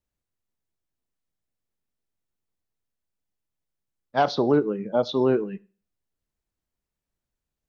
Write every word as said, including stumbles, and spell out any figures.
Absolutely, absolutely.